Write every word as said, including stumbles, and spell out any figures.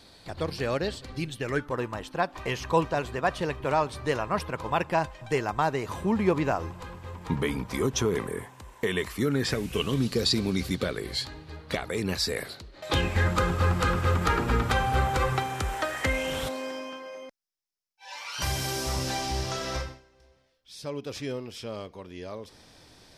catorze hores, dins de l'Oi por Oi Maestrat, escolta els debats electorals de la nostra comarca de la mà de Julio Vidal. veintiocho eme. Elecciones autonómicas y municipales. Cadena SER. Salutacions cordials.